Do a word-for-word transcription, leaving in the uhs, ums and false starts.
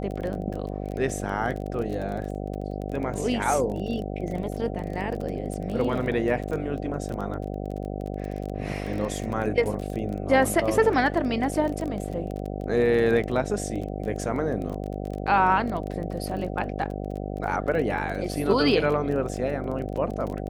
de pronto. Exacto, ya demasiado. Uy, sí, qué semestre tan largo, Dios mío. Pero bueno, mire, ya esta es mi última semana. Menos mal, es, por fin. No ya se, ¿Esta semana termina ya el semestre? Eh, de clases sí, de exámenes no. Ah, no, pues entonces le falta. Ah, pero ya, Estudie. Si no tengo que ir a la universidad ya no importa, porque